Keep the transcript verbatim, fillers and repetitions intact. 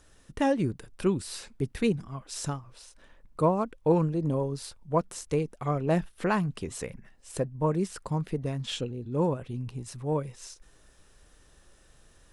Tell you the truth, between ourselves, God only knows what state our left flank is in, said Boris confidentially, lowering his voice.